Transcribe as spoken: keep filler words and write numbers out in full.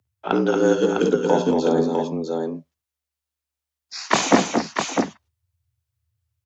andere, andere offen sein, offen sein.